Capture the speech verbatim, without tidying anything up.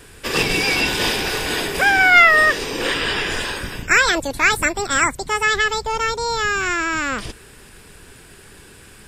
Ah! I am to try something else because I have a good idea.